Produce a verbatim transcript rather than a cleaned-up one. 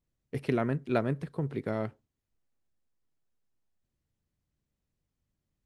Es que la, men- la mente es complicada.